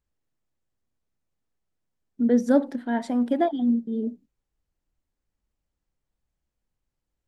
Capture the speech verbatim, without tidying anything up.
بالظبط، فعشان كده يعني.